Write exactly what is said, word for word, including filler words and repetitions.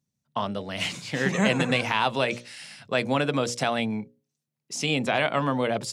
on the lanyard. And then they have like like one of the most telling scenes. I don't, I don't remember what episode